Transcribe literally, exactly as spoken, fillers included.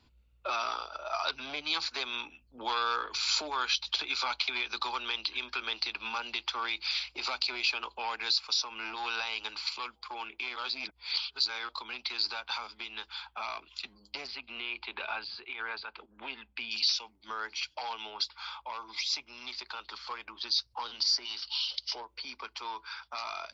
uh, many of them were forced to evacuate. The government implemented mandatory evacuation orders for some low-lying and flood-prone areas. These are communities that have been uh, designated as areas that will be submerged almost or significantly flooded, which is unsafe for people to uh,